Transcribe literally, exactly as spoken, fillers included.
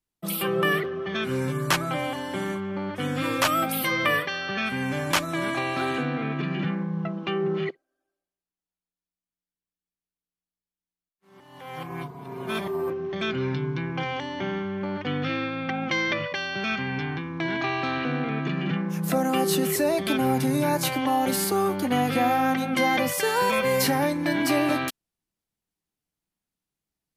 What taking 어디야 지금 머릿속에 내가 아닌 다른 사람이 차 있는지